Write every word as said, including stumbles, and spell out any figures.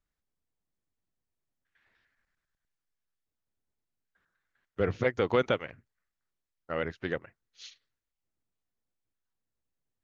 Perfecto, cuéntame. A ver, explícame.